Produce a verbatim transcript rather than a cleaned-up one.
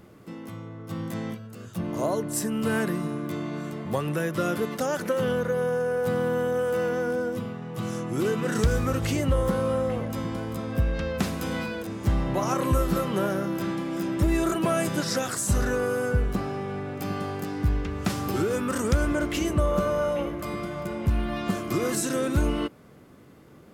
Ал сценарий маңдайдағы тағдыры, өмір өмір кино, барлығына бұйырмайды жақсыры. Өмір өмір кино, өз рөлің